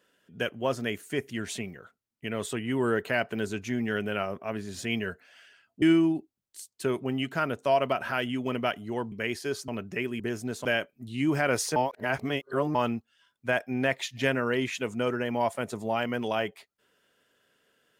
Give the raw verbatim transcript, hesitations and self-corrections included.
that wasn't a fifth year senior, you know, so you were a captain as a junior and then uh, obviously a senior. You to when you kind of thought about how you went about your basis on a daily business, that you had a small early on that next generation of Notre Dame offensive linemen, like